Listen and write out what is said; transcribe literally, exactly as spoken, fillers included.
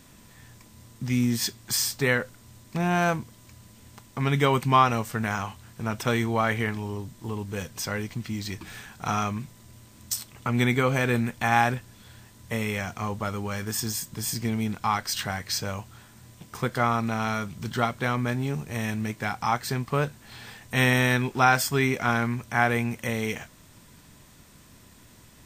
these stair... Uh, I'm going to go with mono for now, and I'll tell you why here in a little, little bit. Sorry to confuse you. Um, I'm going to go ahead and add a... Uh, oh, by the way, this is this is going to be an aux track, so click on uh, the drop-down menu and make that aux input. And lastly, I'm adding a